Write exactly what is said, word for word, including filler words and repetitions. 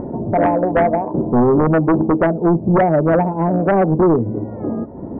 Terlalu banyak. Ini membuktikan usia hanyalah angka gitu.